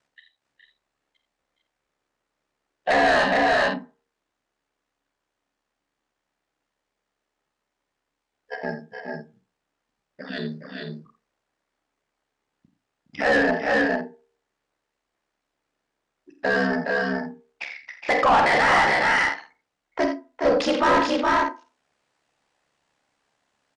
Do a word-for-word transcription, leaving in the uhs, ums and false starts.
เออเออเออเอออืมอืมเออเออเออเออแต่ก่อนนะนะนะนะเธอเธอคิดว่าคิดว่า